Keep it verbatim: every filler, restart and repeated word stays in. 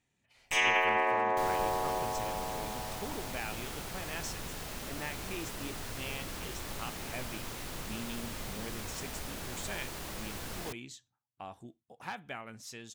If confirmed timing compensated between the total value of the plant assets. In that case, the plan is top-heavy, meaning more than sixty percent of the employees uh, who have balances